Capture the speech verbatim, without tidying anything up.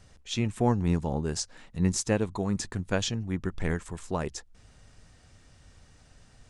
She informed me of all this, and instead of going to confession, we prepared for flight.